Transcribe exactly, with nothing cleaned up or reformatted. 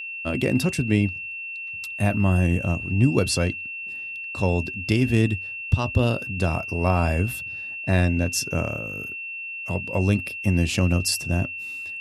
uh, get in touch with me at my uh, new website called david papa dot live. And that's, uh, I'll, I'll link in the show notes to that.